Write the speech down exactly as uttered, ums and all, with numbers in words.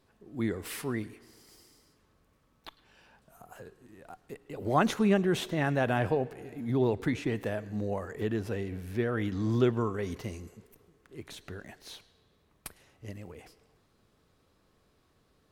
we are free. Uh, once we understand that, I hope you will appreciate that more. It is a very liberating experience. Anyway.